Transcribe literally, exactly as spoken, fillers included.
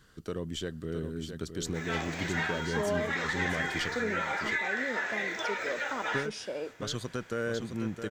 To robisz jakby, to robisz jakby z bezpiecznego budynku agencji, że nie martwisz się. Masz ochotę te, te